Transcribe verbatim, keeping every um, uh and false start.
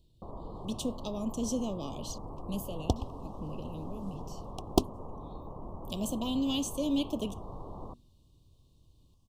birçok avantajı da var. Mesela aklıma gelen var mı hiç? Ya mesela ben üniversiteye Amerika'da gittim.